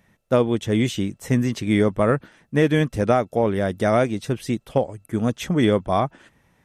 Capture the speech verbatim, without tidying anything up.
더부 자유시 천진치기 여발 내도는 대다 골야 야가기 첩시 토 균아 침부 여바